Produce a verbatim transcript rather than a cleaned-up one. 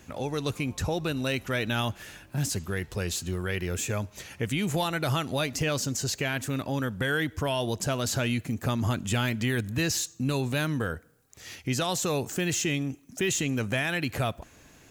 overlooking Tobin Lake right now. That's a great place to do a radio show. If you've wanted to hunt whitetails in Saskatchewan, owner Barry Prawl will tell us how you can come hunt giant deer this November. He's also finishing fishing the Vanity Cup